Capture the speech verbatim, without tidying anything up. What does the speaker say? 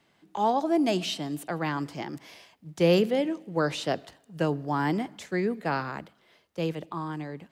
all the nations around him. David worshiped the one true God. David honored